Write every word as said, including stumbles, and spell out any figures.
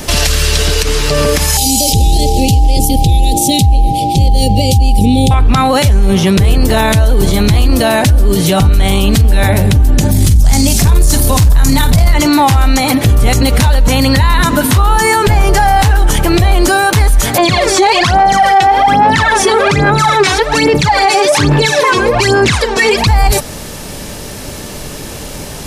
Hey there, baby, come on. Walk my way. Who's your main girl? Who's your main girl? Who's your main girl? When it comes to four, I'm not there anymore. I'm in Technicolor painting line before your main girl. Your main girl, this and she she wants a pretty face. Get down with you, just a pretty face.